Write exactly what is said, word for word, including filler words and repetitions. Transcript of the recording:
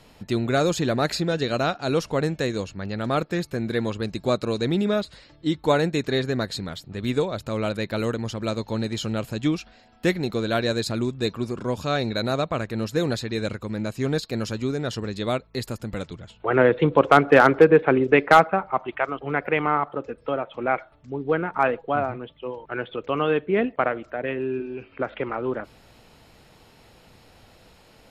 veintiún grados y la máxima llegará a los cuarenta y dos. Mañana martes tendremos veinticuatro de mínimas y cuarenta y tres de máximas. Debido a esta ola de calor hemos hablado con Edison Arzayús, técnico del área de salud de Cruz Roja en Granada, para que nos dé una serie de recomendaciones que nos ayuden a sobrellevar estas temperaturas. Bueno, es importante antes de salir de casa aplicarnos una crema protectora solar muy buena, adecuada uh-huh. a nuestro, a nuestro tono de piel para evitar el, las quemaduras.